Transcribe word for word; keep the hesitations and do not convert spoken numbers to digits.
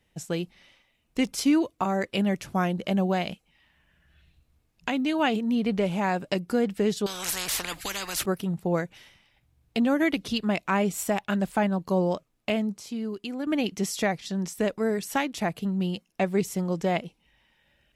The two are intertwined in a way. I knew I needed to have a good visualization of what I was working for in order to keep my eyes set on the final goal and to eliminate distractions that were sidetracking me every single day.